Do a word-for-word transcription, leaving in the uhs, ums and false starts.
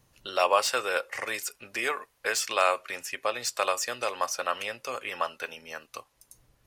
La base de Red Deer es la principal instalación de almacenamiento y mantenimiento.